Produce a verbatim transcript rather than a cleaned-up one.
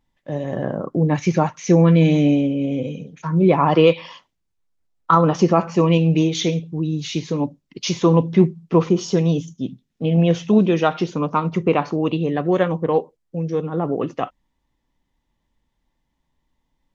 eh, una situazione familiare a una situazione invece in cui ci sono, ci sono più professionisti. Nel mio studio già ci sono tanti operatori che lavorano però un giorno alla volta.